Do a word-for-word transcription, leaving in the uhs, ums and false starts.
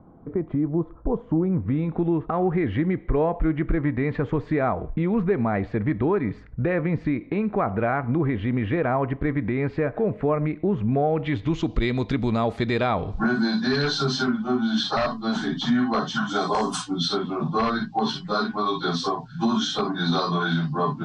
efetivos possuem vínculos ao regime próprio de previdência social e os demais servidores devem se enquadrar no regime geral de previdência conforme os moldes do Supremo Tribunal Federal. Previdência, servidores do Estado do efetivo, artigo dezenove, disposições transitórias e possibilidade de manutenção do estabilizado no regime próprio